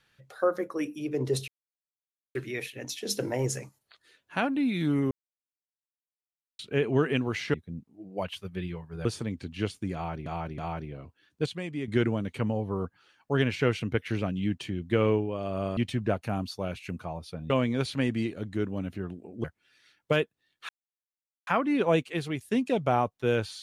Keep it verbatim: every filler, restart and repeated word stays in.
perfectly even distribution. It's just amazing. How do you, it, we're, and we're sure you can watch the video over there, listening to just the audio, audio, audio. This may be a good one to come over. We're going to show some pictures on YouTube. Go uh, youtube.com slash Jim Collison. Going, this may be a good one if you're, but how do you, like, as we think about this,